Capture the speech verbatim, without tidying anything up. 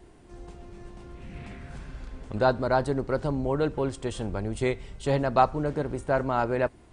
અમદાવાદમાં રાજ્યનું પ્રથમ મોડલ પોલીસ સ્ટેશન બન્યું છે. શહેરના બાપુનગર વિસ્તારમાં આવેલા